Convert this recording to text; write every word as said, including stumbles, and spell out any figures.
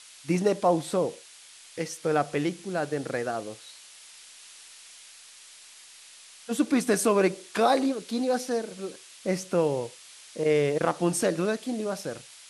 Disney pausó esto, la película de Enredados. ¿Tú supiste sobre cuál iba- quién iba a ser esto? Eh, Rapunzel. ¿Tú sabes quién lo iba a hacer?